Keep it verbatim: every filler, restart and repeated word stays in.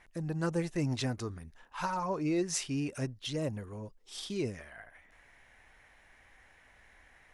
And another thing, gentlemen, how is he a general here?